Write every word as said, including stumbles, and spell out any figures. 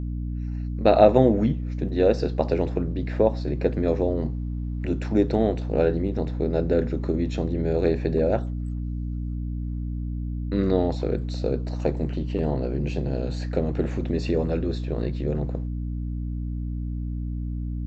Bah avant oui, je te dirais, ça se partage entre le Big Four, c'est les quatre meilleurs joueurs de tous les temps, entre à la limite entre Nadal, Djokovic, Andy Murray et Federer. Non, ça va être, ça va être très compliqué, hein. On avait une géné- C'est comme un peu le foot Messi et Ronaldo si tu veux un équivalent quoi.